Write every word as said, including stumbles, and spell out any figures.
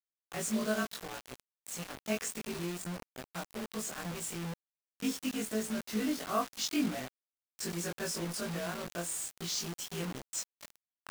Als Moderatorin, sie hat Texte gelesen und ein paar Fotos angesehen. Wichtig ist es natürlich auch, die Stimme zu dieser Person zu hören und das geschieht hiermit.